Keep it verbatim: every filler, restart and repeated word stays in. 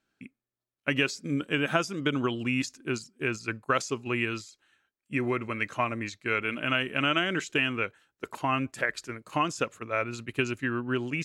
I guess it hasn't been released as as aggressively as you would when the economy's good. And and I and I understand the the context and the concept for that is because if you release